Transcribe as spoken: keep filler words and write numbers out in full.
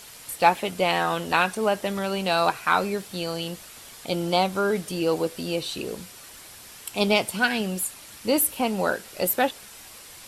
stuff it down, not to let them really know how you're feeling, and never deal with the issue. And at times, this can work, especially